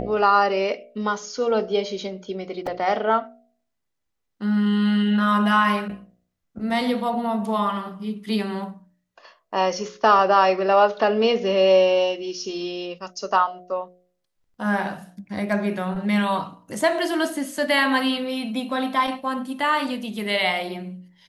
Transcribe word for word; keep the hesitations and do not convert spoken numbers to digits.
volare, ma solo a dieci centimetri da terra? Mm, no, dai, meglio poco ma buono, il primo. Eh, ci sta, dai, quella volta al mese dici faccio tanto. Eh, hai capito? Almeno, sempre sullo stesso tema di, di qualità e quantità, io ti chiederei.